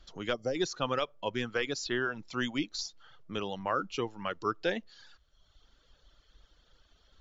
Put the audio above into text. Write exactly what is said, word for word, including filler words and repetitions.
we got Vegas coming up. I'll be in Vegas here in three weeks, middle of March, over my birthday.